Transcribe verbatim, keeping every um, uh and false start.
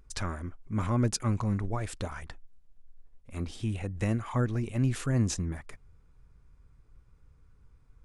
time, Muhammad's uncle and wife died, and he had then hardly any friends in Mecca.